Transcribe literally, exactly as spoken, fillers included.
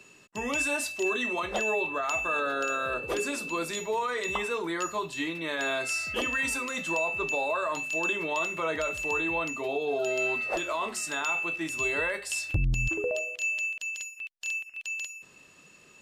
Who is this forty-one-year-old rapper? This is Blizzy Boy, and he's a lyrical genius. He recently dropped the bar, I'm forty-one, but I got forty-one gold. Did Unk snap with these lyrics?